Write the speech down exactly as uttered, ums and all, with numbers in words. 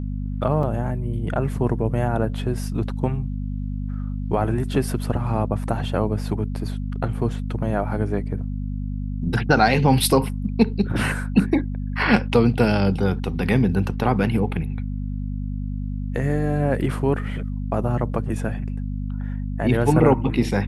اه يعني ألف وربعمية على تشيس دوت كوم. وعلى ليه تشيس بصراحة بفتحش أوي، بس كنت ألف وستمية أو حاجة زي كده. ده ده العيب يا مصطفى. طب انت، ده طب ده جامد، ده انت بتلعب انهي اوبننج؟ ايه اي فور، بعدها ربك يسهل. اي يعني فور مثلا. ربك يسهل.